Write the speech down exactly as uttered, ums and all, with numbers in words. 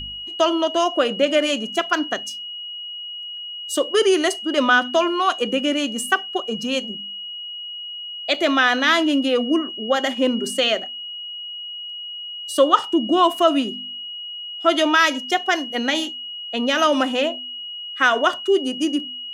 tolnoto koye degereji capantati so ɓuri lesɗude ma tolno e degereji sappo e jeeɗiɗi ete ma nange nge wul waɗa hendu seeɗa so waxtu goo fawi hojomaji capanɗe nayi e ñalawma he ha waxtuji ɗiɗi